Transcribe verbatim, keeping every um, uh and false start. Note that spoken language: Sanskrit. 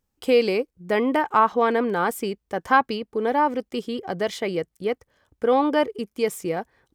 खेले दण्ड आह्वानं नासीत् तथापि पुनरावृत्तिः अदर्शयत् यत् प्रोङ्गर् इत्यस्य